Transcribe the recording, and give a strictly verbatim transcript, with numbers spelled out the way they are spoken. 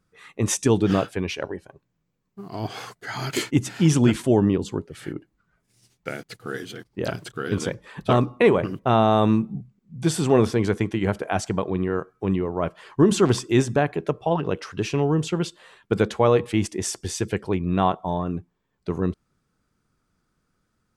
and still did not finish everything. Oh, God. It's easily four meals worth of food. That's crazy. Yeah. That's crazy. Insane. Um, anyway, mm-hmm. um, this is one of the things I think that you have to ask about when you're when you arrive. Room service is back at the Poly, like traditional room service, but the Twilight Feast is specifically not on the room.